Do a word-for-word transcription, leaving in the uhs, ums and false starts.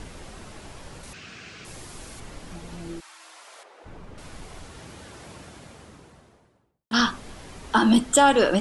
あ、あ、めっちゃある。